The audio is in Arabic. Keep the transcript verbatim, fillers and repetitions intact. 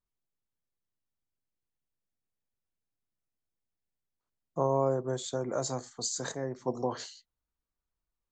اه يا باشا، للأسف بس خايف والله.